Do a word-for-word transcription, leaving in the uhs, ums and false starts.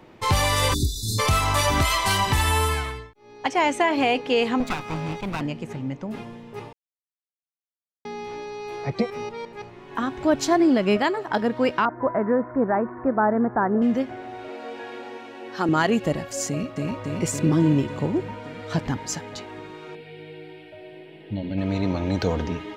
अच्छा, ऐसा है कि हम चाहते हैं कि नानिया की फिल्म में तुम एक्टिंग। आपको अच्छा नहीं लगेगा ना अगर कोई आपको एडल्ट के राइट्स के बारे में तालीम दे? हमारी तरफ से दे, दे, इस मंगनी को खत्म समझे। मम्मी ने मेरी मंगनी तोड़ दी।